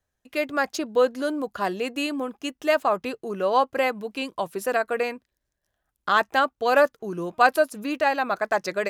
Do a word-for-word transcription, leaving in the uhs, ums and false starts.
Ticket मात्शी बदलून मुखाल्ली दी म्हूण कितले फावटीं उलोवप रे बुकिंग ऑफिसराकडेन. आतां परत उलोवपाचोच वीट आयला म्हाका ताचेकडेन.